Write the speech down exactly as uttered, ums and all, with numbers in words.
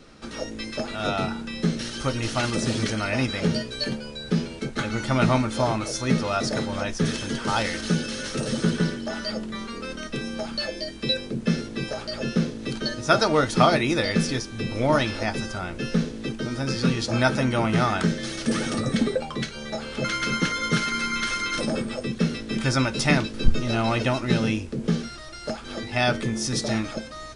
uh, put any final decisions in on anything. I've been coming home and falling asleep the last couple of nights and just been tired. It's not that work's hard either, it's just boring half the time. Sometimes there's just nothing going on. Because I'm a temp, you know, I don't really have consistent